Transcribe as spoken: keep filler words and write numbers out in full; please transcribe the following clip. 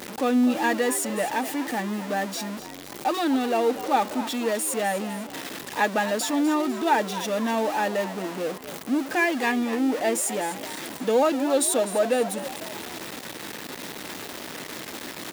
Kɔnyui aɖe si le Afrikanyigba dzi. Emenɔlawo ƒoa ƒutsui ɣe sia ɣi. Agbalẽsrɔ̃nyawo doa dzidzɔ na wo ale gbegbe. Nu kae ganyo wu esia? Dɔwɔɖuiwo sɔgbɔ ɖe du